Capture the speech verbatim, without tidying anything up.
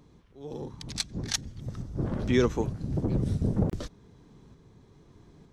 Ooh. Beautiful.